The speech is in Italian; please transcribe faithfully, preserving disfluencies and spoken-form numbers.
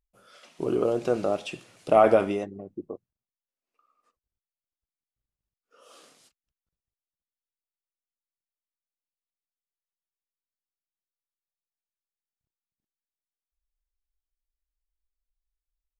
Voglio veramente andarci. Praga, Vienna, tipo.